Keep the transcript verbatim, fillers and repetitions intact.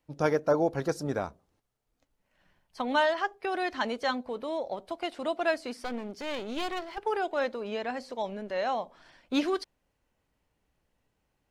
검토하겠다고 밝혔습니다. 정말 학교를 다니지 않고도 어떻게 졸업을 할 수 있었는지 이해를 해보려고 해도 이해를 할 수가 없는데요. 이후